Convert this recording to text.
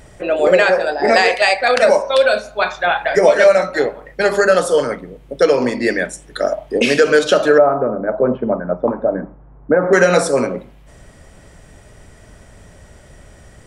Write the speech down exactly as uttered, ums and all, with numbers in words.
No more, I'm not saying like, like, like, I would just squash that. Give up, you're not give up. I'm not afraid of no sound I give up. I'm telling me, Damien, because me just chat around and I'm a countryman and I'm something. I'm not afraid of no sound I give up.